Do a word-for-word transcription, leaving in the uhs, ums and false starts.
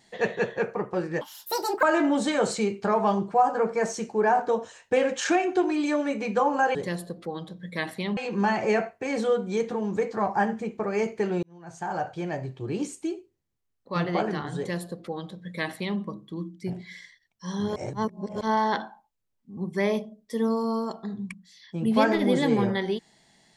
A proposito, in quale museo si trova un quadro che è assicurato per cento milioni di dollari, a questo punto, perché alla fine ma è appeso dietro un vetro antiproiettile in una sala piena di turisti? In quale dei quale tanti a museo? questo punto, perché alla fine un po' tutti. Eh, Ah, eh, ah, vetro. mm, In Mi quale viene da dire la museo? Monna Lisa.